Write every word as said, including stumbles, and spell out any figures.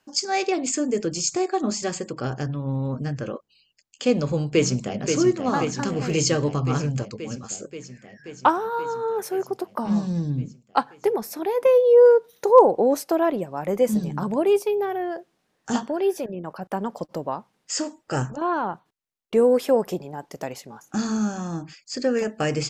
こっちのエリアに住んでると自治体からのお知らせとか、あのーなんだろう、県のホームページみたいな、そういうのは多分フレジャー語版があるんだと思います。ああ、そういうことか。うん。あ、でもそれで言うと、オーストラリアはあれでうすね、アん。ボリジナル、アあ、ボリジニの方の言葉そっか。は、両表記になってたりします。ああ、それはやっぱあれでし